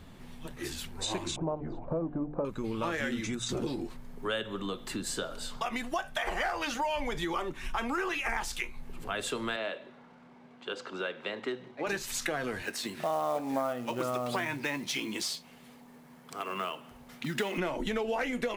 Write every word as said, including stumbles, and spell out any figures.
What is wrong? Six months Pogu Pogu love you, you juicer. Red would look too sus. I mean, what the hell is wrong with you? I'm I'm really asking. Why so mad? Just because I vented? What if Skylar had seen it? Oh my God. What was the plan then, genius? I don't know. You don't know. You know why you don't?